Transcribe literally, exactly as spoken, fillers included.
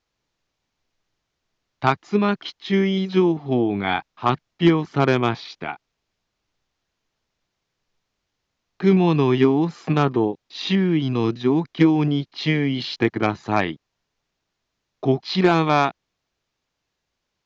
竜巻注意情報が発表されました。雲の様子など周囲の状況に注意してください。こちらは